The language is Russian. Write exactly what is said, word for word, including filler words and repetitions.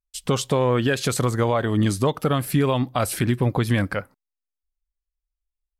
То, что я сейчас разговариваю не с доктором Филом, а с Филиппом Кузьменко.